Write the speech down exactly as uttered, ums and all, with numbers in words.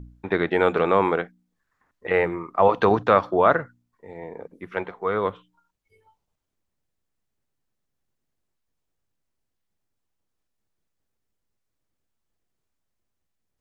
gente que tiene otro nombre. Em, ¿a vos te gusta jugar eh, diferentes juegos?